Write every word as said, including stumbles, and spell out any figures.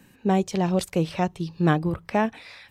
majiteľa horskej chaty Magurka,